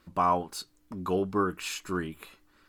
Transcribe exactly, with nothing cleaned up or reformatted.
about Goldberg's streak